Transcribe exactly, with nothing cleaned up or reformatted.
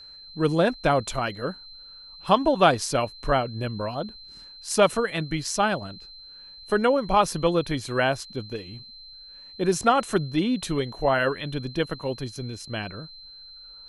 Relent, thou tiger. Humble thyself, proud Nimrod. Suffer and be silent, for no impossibilities are asked of thee. It is not for thee to inquire into the difficulties in this matter.